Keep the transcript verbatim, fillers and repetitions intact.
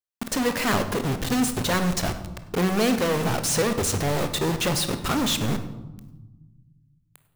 To look out that you please the janitor, or you may go without service a day or two just for punishment.